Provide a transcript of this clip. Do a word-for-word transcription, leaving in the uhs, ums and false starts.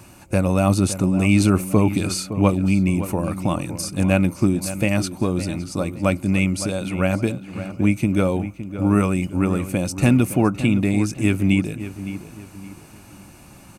that allows us to laser focus what we need for our clients. And that includes fast closings, like like the name says, rapid. We can go really, really fast, ten to fourteen days if needed.